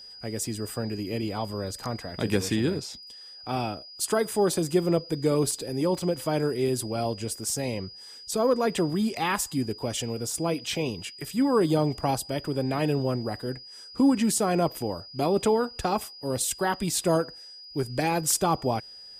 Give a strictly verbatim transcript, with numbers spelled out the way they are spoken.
I guess he's referring to the Eddie Alvarez contract. I guess he is. Uh, Strikeforce has given up the ghost, and the Ultimate Fighter is, well, just the same. So I would like to re-ask you the question with a slight change. If you were a young prospect with a nine and one record, who would you sign up for? Bellator, Tough, or a scrappy start with bad stopwatch?